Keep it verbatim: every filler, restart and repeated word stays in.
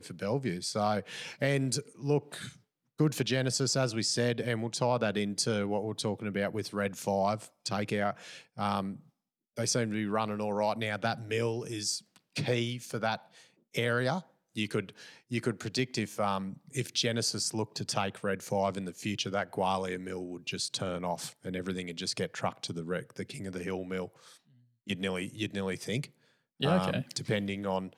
for Bellevue. So, and look, good for Genesis, as we said, and we'll tie that into what we're talking about with Red five takeout. Um, they seem to be running all right now. That mill is key for that area. You could you could predict if um, if Genesis looked to take Red five in the future, that Gwalia mill would just turn off and everything would just get trucked to the wreck, the King of the Hill mill. You'd nearly you'd nearly think, yeah, okay. um, depending on